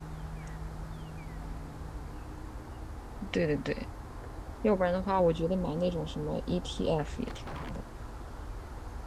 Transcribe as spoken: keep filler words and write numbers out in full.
对对对，要不然的话，我觉得买那种什么 E T F 也挺好的。